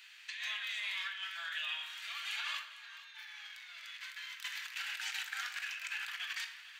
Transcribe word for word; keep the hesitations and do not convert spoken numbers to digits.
very long.